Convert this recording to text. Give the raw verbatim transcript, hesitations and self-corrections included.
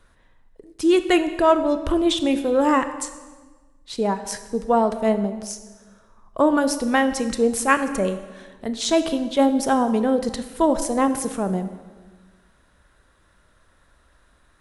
"Do you think God will punish me for that?" she asked with wild vehemence, almost amounting to insanity, and shaking Jem's arm in order to force an answer from him.